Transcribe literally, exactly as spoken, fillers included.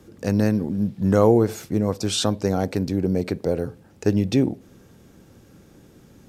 and then know if, you know, if there's something I can do to make it better, then you do.